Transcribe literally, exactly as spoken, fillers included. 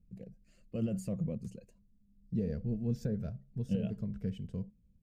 Okay, but let's talk about this later. Yeah, yeah, we'll we'll save that. We'll save yeah. the complication talk.